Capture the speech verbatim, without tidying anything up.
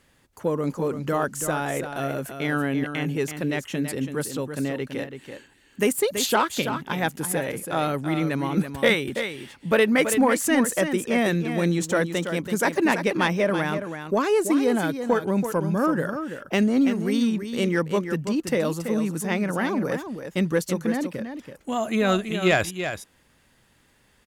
quote-unquote quote, dark, dark side, side of Aaron, Aaron and his and connections, his connections in Bristol, in Bristol Connecticut. Connecticut. They seem they shocking, shocking, I have to say, have to say uh, reading uh, them reading on the them page. On the page. But it makes, but it more, makes sense more sense at the end, end when you start when you thinking, start because thinking, I could not get my head around, around, why is he in a courtroom, courtroom for, murder? for murder? And then you, and read, read in your book in your the, book details the details of who he was hanging around with in Bristol, Connecticut. Well, you know, yes, yes.